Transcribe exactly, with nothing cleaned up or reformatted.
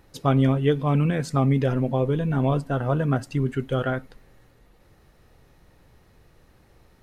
اسپانیا یک قانون اسلامی در مقابل نماز در حال مستی وجود دارد.